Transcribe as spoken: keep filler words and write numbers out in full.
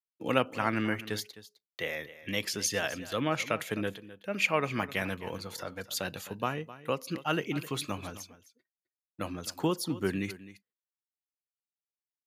oder planen möchtest, der nächstes Jahr im Sommer stattfindet, dann schau doch mal gerne bei uns auf der Webseite vorbei. Dort sind alle Infos nochmals, nochmals kurz und bündig